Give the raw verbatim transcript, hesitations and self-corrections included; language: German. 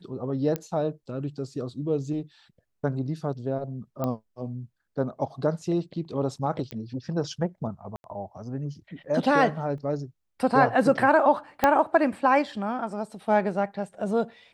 aber jetzt halt, dadurch, dass sie aus Übersee dann geliefert werden, ähm, dann auch ganzjährig gibt, aber das mag ich nicht. Ich finde, das schmeckt man aber auch. Also wenn ich Erdbeeren halt, weiß ich. Total, ja, also gerade auch, gerade auch bei dem Fleisch, ne? Also was du vorher gesagt hast, also